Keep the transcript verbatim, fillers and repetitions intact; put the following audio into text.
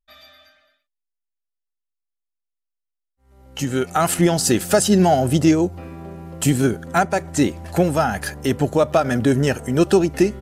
Tu veux influencer facilement en vidéo? Tu veux impacter, convaincre et pourquoi pas même devenir une autorité?